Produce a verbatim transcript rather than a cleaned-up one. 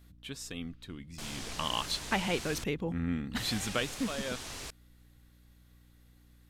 just seem to exude art. I hate those people. Mm. She's the bass player.